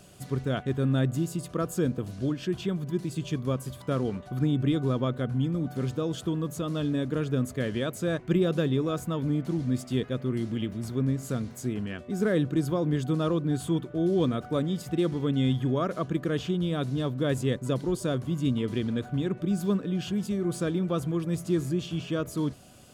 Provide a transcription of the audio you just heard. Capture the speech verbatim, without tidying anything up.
Это на десять процентов больше, чем в две тысячи двадцать втором. В ноябре глава Кабмина утверждал, что национальная гражданская авиация преодолела основные трудности, которые были вызваны санкциями. Израиль призвал Международный суд ООН отклонить требования ЮАР о прекращении огня в Газе. Запрос о введении временных мер призван лишить Иерусалим возможности защищаться от